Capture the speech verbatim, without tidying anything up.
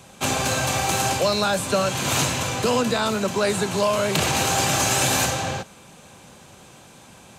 One last stunt. Going down in a blaze of glory.